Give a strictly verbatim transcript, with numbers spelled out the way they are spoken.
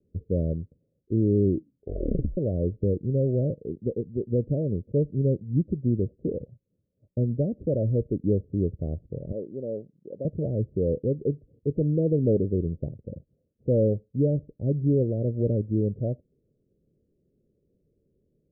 from is realize that, you know what, they're telling me, Cliff, you know, you could do this too. And that's what I hope that you'll see as possible. I, you know, that's why I share it. It, it. It's another motivating factor. So, yes, I do a lot of what I do and talk